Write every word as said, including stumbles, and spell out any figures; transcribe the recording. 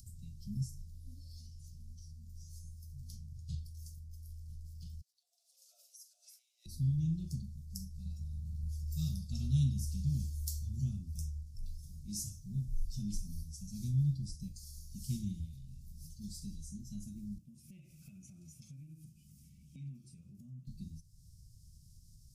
していきます。総年度区のところからはわからないんですけど、アブラハムがイサクを神様に捧げ物として、生贄としてですね、捧げ物として神様に捧げるとき、命を奪うときです。